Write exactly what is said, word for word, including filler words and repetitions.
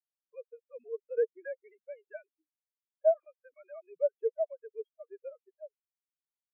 ମୋତେ ସମସ୍ତରେ କିଣାକିଣି ପାଇଁ ଯାଆନ୍ତି, କାରଣ ସେମାନେ ଅନିବାର୍ଯ୍ୟ କାମରେ ବୈଷ୍ଣବୀ ରଖିଥାନ୍ତି।